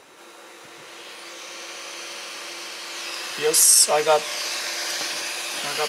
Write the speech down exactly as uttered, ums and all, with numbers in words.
Yes, I got I got